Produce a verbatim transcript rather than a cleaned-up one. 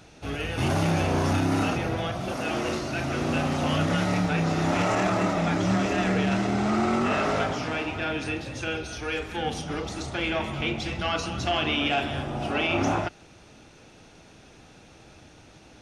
Into turns three and four, scrubs the speed off, keeps it nice and tidy. Uh, three.